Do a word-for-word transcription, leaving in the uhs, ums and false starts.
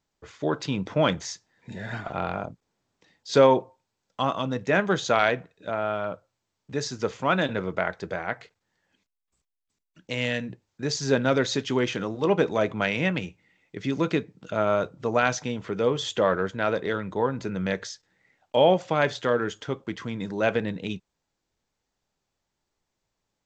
fourteen points. Yeah. Uh, so on, on the Denver side, uh, this is the front end of a back-to-back. And this is another situation a little bit like Miami. If you look at uh, the last game for those starters, now that Aaron Gordon's in the mix, all five starters took between eleven and eight.